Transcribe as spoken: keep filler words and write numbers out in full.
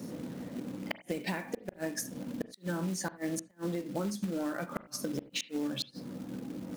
As they packed their bags, the tsunami sirens sounded once more across the bleak shores.